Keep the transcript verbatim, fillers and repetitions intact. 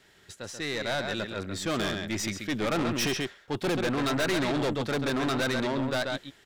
Stasera, nella trasmissione di Sigfrido Ranucci, potrebbe non andare in onda o potrebbe non andare in onda